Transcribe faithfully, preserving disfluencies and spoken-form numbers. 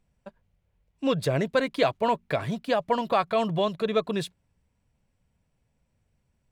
ମୁଁ ଜାଣିପାରେ କି ଆପଣ କାହିଁକି ଆପଣଙ୍କ ଆକାଉଣ୍ଟ ବନ୍ଦ କରିବାକୁ ନିଷ୍ପ...